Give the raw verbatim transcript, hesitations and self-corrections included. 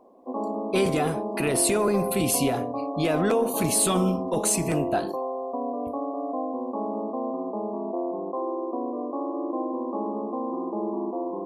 Ella creció en Frisia y habló frisón occidental.